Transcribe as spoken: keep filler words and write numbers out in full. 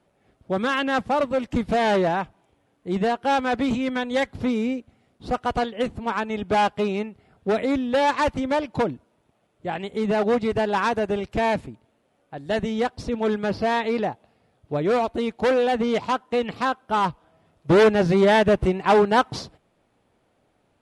ومعنى فرض الكفاية إذا قام به من يكفي سقط الإثم عن الباقين، وإلا عتم الكل. يعني إذا وجد العدد الكافي الذي يقسم المسائل ويعطي كل ذي حق حقه دون زيادة أو نقص،